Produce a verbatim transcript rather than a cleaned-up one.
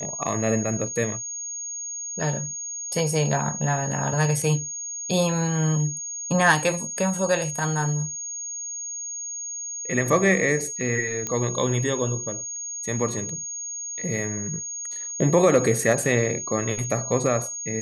ahondar en tantos temas. Claro, sí, sí, la, la, la verdad que sí. Y, mm, y nada, ¿qué, qué enfoque le están dando? El enfoque es eh, cogn- cognitivo-conductual, cien por ciento. Eh, un poco lo que se hace con estas cosas